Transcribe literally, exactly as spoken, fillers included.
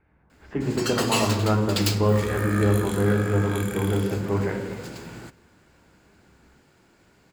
Significant amount of grants are disbursed every year for various government programs and projects.